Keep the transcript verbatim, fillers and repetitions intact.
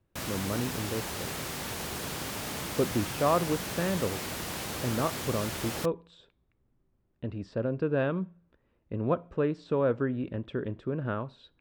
no money in their purse. But be shod with sandals, and not put on two coats. And he said unto them, In what place soever ye enter into an house,